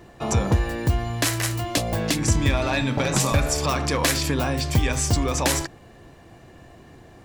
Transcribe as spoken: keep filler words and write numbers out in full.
Ging's mir alleine besser? Jetzt fragt ihr euch vielleicht, wie hast du das ausgemacht?